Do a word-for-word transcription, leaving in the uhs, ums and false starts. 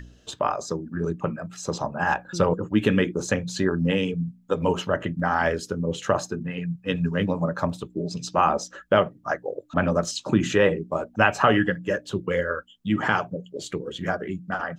spot. So we really put an emphasis on that. So if we can make the Saint Cyr name the most recognized and most trusted name in New England when it comes to pools and spas, that would be my goal. I know that's cliche, but that's how you're going to get to where you have multiple stores. You have eight, nine,